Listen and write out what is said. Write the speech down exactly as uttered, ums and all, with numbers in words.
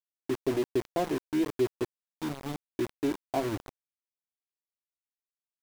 et ce n'était pas le pire de ce qui lui était arrivé.